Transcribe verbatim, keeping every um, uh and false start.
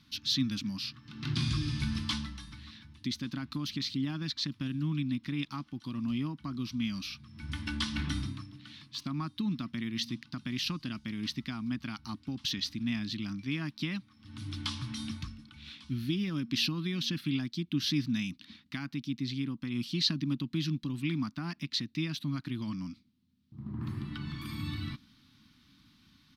σύνδεσμος. Τις τετρακόσιες χιλιάδες ξεπερνούν οι νεκροί από κορονοϊό παγκοσμίως. Σταματούν τα, τα περισσότερα περιοριστικά μέτρα απόψε στη Νέα Ζηλανδία και βίαιο επεισόδιο σε φυλακή του Σίδνεϊ. Κάτοικοι της γύρω περιοχής αντιμετωπίζουν προβλήματα εξαιτίας των δακρυγόνων.